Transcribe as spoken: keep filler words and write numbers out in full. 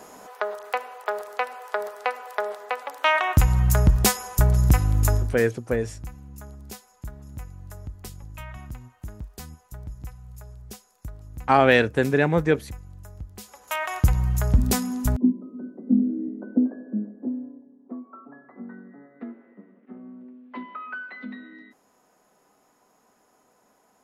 Tú puedes, tú puedes. A ver, tendríamos de opción.